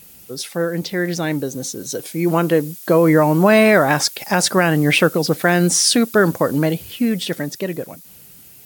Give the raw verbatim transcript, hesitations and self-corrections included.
for interior design businesses. If you want to go your own way or ask ask around in your circles of friends, super important. Made a huge difference. Get a good one.